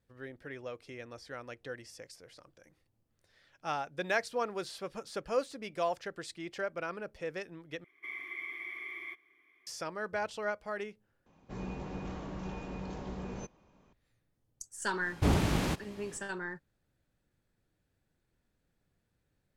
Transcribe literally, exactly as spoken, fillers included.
being pretty low key unless you're on like Dirty Sixth or something. Uh, the next one was supp- supposed to be golf trip or ski trip, but I'm going to pivot and get summer bachelorette party. Summer. I think summer.